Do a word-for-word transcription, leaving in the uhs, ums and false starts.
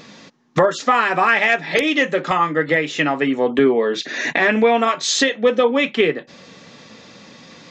Verse five, I have hated the congregation of evildoers, and will not sit with the wicked.